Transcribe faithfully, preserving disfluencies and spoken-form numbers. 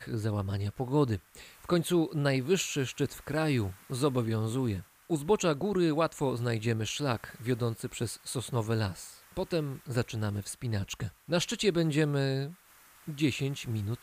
załamania pogody. W końcu najwyższy szczyt w kraju zobowiązuje. U zbocza góry łatwo znajdziemy szlak wiodący przez sosnowy las. Potem zaczynamy wspinaczkę. Na szczycie będziemy dziesięć minut